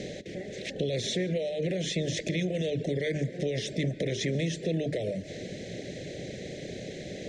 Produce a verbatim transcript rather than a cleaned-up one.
La seva obra s'inscriu en el corrent postimpressionista local.